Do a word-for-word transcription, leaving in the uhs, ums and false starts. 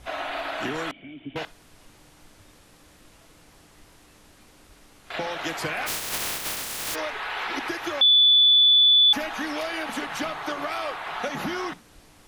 Ball gets it out. Gentry Williams who jumped the route. A huge